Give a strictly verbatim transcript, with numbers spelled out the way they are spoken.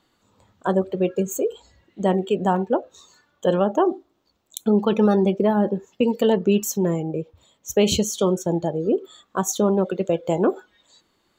అదొకటి పెట్టేసి దానికి దాంట్లో తర్వాత ఇంకోటి మన దగ్గర పింక్ కలర్ బీడ్స్ ఉన్నాయండి, స్పేషియస్ స్టోన్స్ అంటారు ఇవి. ఆ స్టోన్ ఒకటి పెట్టాను.